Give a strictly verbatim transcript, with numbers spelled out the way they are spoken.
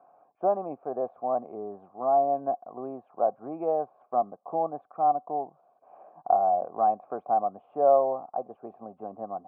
Joining me for this one is Ryan Luis Rodriguez from the Coolness Chronicles. Uh, Ryan's first time on the show. I just recently joined him on